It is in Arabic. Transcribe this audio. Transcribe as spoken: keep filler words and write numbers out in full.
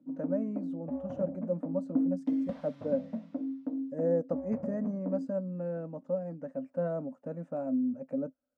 متميز وانتشر جدًا في مصر وفي ناس كتير حاباه. آآ طب إيه تاني مثلًا مطاعم دخلتها مختلفة عن أكلات